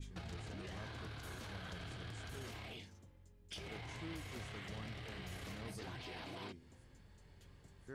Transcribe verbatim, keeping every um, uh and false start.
There's an electric there's no truth. The truth is the one thing that nobody can believe.